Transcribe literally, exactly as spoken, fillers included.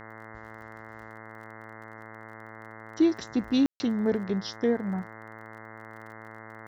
Тексты песен Моргенштерна.